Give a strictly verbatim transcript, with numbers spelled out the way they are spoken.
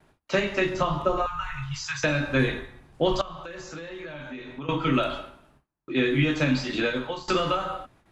Tek tek tahtalardaydı hisse senetleri. O tahtaya sıraya girerdi brokerlar, üye temsilcileri. O sırada